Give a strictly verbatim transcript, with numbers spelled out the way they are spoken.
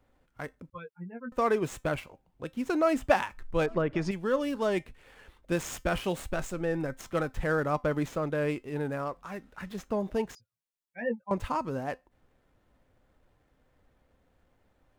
I but I never thought he was special. Like, he's a nice back, but like, is he really like this special specimen that's gonna tear it up every Sunday in and out? I I just don't think so. And on top of that,